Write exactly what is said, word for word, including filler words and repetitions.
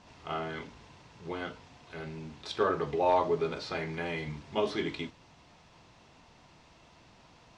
I went and started a blog with the same name, mostly to keep